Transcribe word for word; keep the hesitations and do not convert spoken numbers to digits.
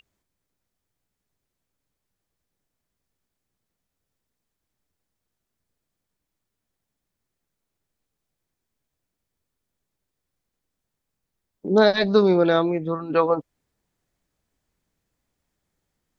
না, একদমই, মানে আমি ধরুন যখন